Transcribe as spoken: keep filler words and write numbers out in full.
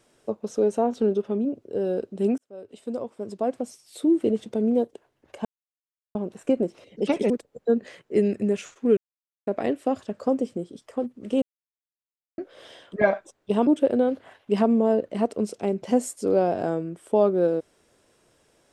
Auch was du jetzt sagst, so eine Dopamin-Dings, weil ich finde auch, wenn, sobald was zu wenig Dopamin hat, kann man machen. Das geht nicht. Ich kann mich erinnern, in, in der Schule, ich habe einfach, da konnte ich nicht. Ich konnte gehen. Ja. Wir haben gut erinnern, wir haben mal, er hat uns einen Test sogar ähm, vorge